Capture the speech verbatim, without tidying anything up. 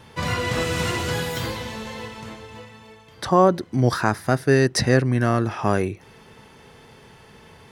تاد مخفف ترمینال های